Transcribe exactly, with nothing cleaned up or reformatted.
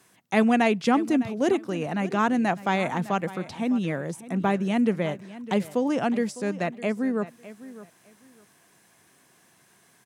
And when I jumped in politically and I got in that fight, I fought it for ten years. And by the end of it, I fully understood that every